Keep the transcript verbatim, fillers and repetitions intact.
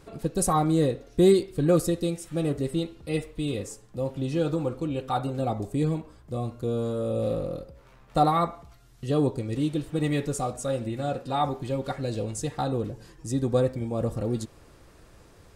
في التسعمية بي في اللو سيتنجز ثمانية وثلاثين اف بي اس. دونك لي جو هذوما الكل اللي قاعدين نلعبوا فيهم. دونك آه تلعب جوك مريقل ثمانمية وتسعة وتسعين دينار تلعبك وجوك احلى جو. نصيحه الاولى زيدوا بارات ميموار اخرى.